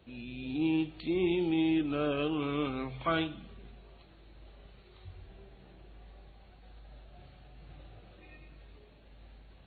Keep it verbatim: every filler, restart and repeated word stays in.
من الحي